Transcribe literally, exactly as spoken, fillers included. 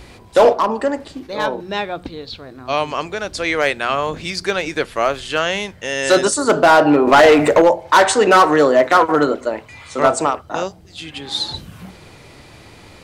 Don't. I'm gonna keep. They have oh. Mega Pierce right now. Um, I'm gonna tell you right now. He's gonna either Frost Giant and. So this is a bad move. I well, actually, not really. I got rid of the thing, so that's not bad. Well, did you just?